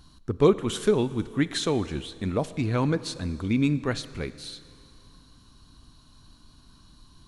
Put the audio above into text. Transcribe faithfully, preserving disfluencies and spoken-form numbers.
The boat was filled with Greek soldiers in lofty helmets and gleaming breastplates.